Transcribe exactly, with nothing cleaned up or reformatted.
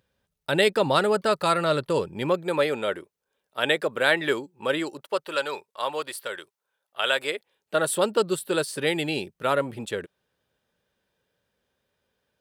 అనేక మానవతా కారణాలతో నిమగ్నమై ఉన్నాడు, అనేక బ్రాండ్లు మరియు ఉత్పత్తులను ఆమోదిస్తాడు, అలాగే తన స్వంత దుస్తుల శ్రేణిని ప్రారంభించాడు.